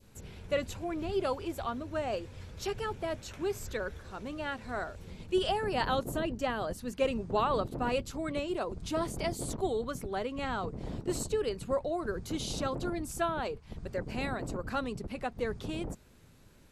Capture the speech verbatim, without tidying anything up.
that a tornado is on the way. Check out that twister coming at her. The area outside Dallas was getting walloped by a tornado just as school was letting out. The students were ordered to shelter inside, but their parents were coming to pick up their kids.